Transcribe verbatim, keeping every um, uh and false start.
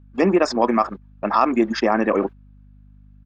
Wenn wir das morgen machen, dann haben wir die Sterne der Euro.